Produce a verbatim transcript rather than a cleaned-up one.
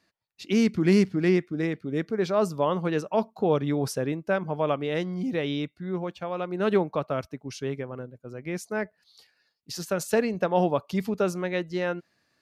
És épül, épül, épül, épül, épül, és az van, hogy ez akkor jó szerintem, ha valami ennyire épül, hogyha valami nagyon katartikus vége van ennek az egésznek, és aztán szerintem ahova kifut, az meg egy ilyen